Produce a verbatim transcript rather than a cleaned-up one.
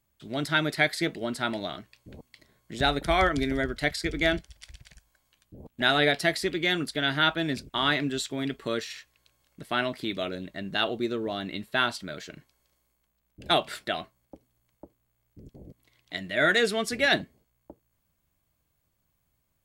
So one time with tech skip, one time alone. Just out of the car, I'm getting ready for tech skip again. Now that I got tech skip again, what's going to happen is I am just going to push the final key button, and that will be the run in fast motion. Oh, duh. And there it is once again.